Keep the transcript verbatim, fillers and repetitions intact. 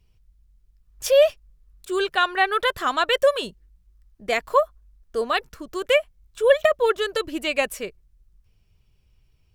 ছিঃ! চুল কামড়ানোটা থামাবে তুমি? দেখো, তোমার থুতুতে চুলটা পর্যন্ত ভিজে গেছে।